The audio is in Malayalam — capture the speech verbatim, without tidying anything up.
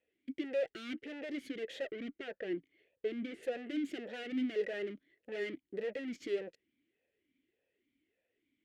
ത്തിന്റെ ആഭ്യന്തര സുരക്ഷ ഉറപ്പാക്കാൻ എന്റെ സ്വന്തം സംഭാവന നൽകാനും ഞാൻ ദൃഢനിശ്ചയം